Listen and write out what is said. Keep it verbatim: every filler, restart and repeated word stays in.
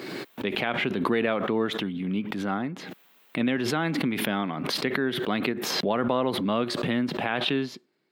They capture the great outdoors through unique designs, and their designs can be found on stickers, blankets, water bottles, mugs, pins, patches,